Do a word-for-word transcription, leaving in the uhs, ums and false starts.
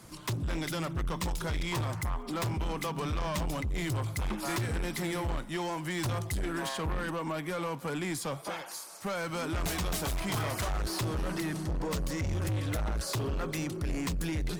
Longer than a brick of cocaine. Lambo double R, I want Eva. They get anything you want, you want Visa. Too rich to worry about my girl or police. Private let me got tequila. So now they body you relax. So now be play play.